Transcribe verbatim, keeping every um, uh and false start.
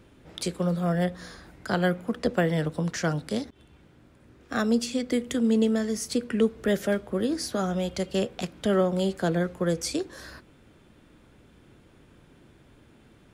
যে কোনো ধরনের কালার করতে পারেন এরকম ট্রাঙ্কে। আমি যেহেতু একটু মিনিমালিস্টিক লুক প্রেফার করি, সো আমি এটাকে একটা রঙেই কালার করেছি।